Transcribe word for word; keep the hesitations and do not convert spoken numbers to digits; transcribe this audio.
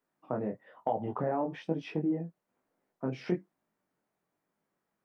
Hani ablukaya almışlar içeriye. Hani şu